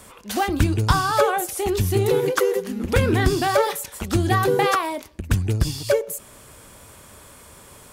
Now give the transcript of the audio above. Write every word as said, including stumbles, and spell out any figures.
When you are sincere, remember, good or bad.